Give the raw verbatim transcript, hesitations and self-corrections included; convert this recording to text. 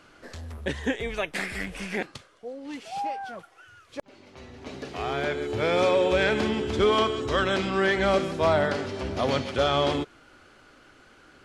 It was like... Holy shit, Joe. Joe. I fell into a burning ring of fire. I went down...